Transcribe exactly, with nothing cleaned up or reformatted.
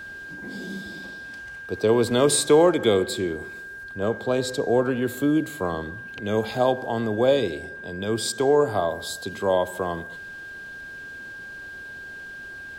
But there was no store to go to, no place to order your food from, no help on the way, and no storehouse to draw from.